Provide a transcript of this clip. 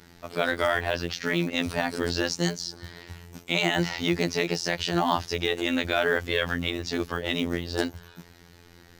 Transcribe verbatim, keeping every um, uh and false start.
A gutter guard has extreme impact resistance, and you can take a section off to get in the gutter if you ever needed to for any reason.